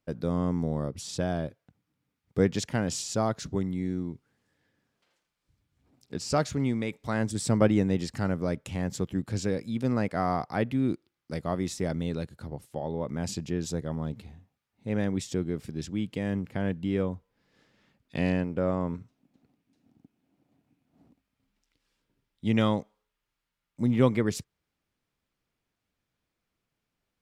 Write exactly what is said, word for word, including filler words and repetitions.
at them or upset. But it just kind of sucks when you... It sucks when you make plans with somebody and they just kind of like cancel through. Because uh, even like uh, I do... Like, obviously, I made like a couple follow-up messages. Like, I'm like, hey, man, we still good for this weekend kind of deal. And, um, you know, when you don't get respect,